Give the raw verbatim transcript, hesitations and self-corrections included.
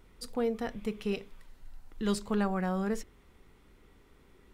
cuenta de que los colaboradores